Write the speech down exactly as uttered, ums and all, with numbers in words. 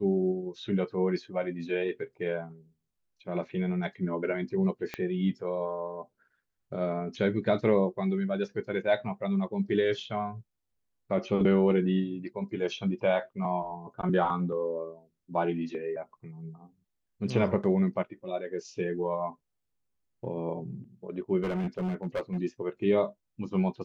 su, sugli autori, sui vari D J, perché cioè, alla fine non è che ne ho veramente uno preferito. Eh, cioè, più che altro quando mi vado ad ascoltare techno, prendo una compilation, faccio due ore di, di compilation di techno, cambiando vari D J, ecco, non, non ce n'è Ah, proprio uno in particolare che seguo o, o di cui veramente ho mai comprato un disco, perché io uso molto